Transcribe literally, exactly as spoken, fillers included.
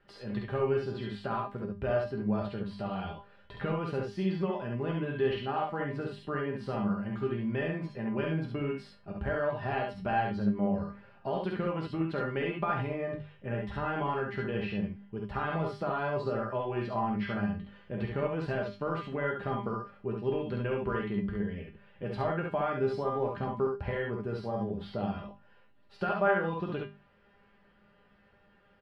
and Tecovas is your stop for the best in Western style. Tecovas has seasonal and limited edition offerings this spring and summer, including men's and women's boots, apparel, hats, bags, and more. All Tecovas boots are made by hand in a time-honored tradition, with timeless styles that are always on trend. And Tecovas has first wear comfort with little to no break-in period. It's hard to find this level of comfort paired with this level of style. Stop by your local Tecovas.